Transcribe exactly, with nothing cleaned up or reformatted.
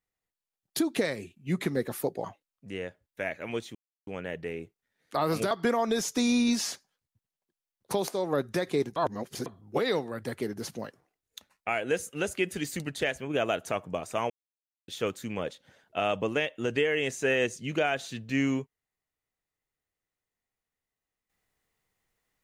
two K, you can make a football. Yeah, fact. I'm with you on that day. Uh, I've been on this Steez close to over a decade. Way over a decade at this point. All right, let's let's get to the super chats, man. We got a lot to talk about, so I don't want to show too much. Uh, but Ladarian says you guys should do